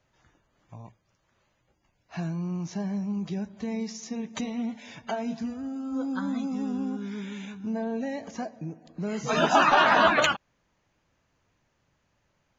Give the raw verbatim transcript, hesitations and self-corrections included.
어. 항상 곁에 있을게 I do I do 널 내 사 널 사